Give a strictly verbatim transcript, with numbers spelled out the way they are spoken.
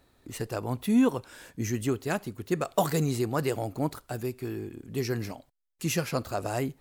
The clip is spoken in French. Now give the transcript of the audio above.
cette aventure, je dis au théâtre, écoutez, bah, organisez-moi des rencontres avec euh, des jeunes gens qui cherchent un travail